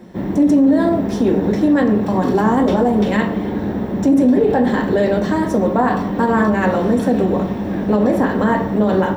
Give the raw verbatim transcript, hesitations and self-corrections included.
จริงๆเรื่องผิวที่มันอ่อนล้าหรือว่าอะไรเงี้ยจริงๆไม่มีปัญหาเลยเนาะถ้าสมมติว่าตารางงานเราไม่สะดวกเราไม่สามารถนอนหลับ